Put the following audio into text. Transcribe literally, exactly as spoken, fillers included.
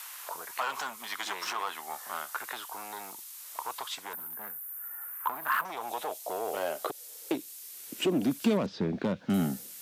아, 연탄 이제 그죠, 예, 부셔가지고 예. 그렇게 해서 굽는 호떡집이었는데 거기는 아무 연고도 없고 네. 그 좀 늦게 왔어요. 그러니까 음.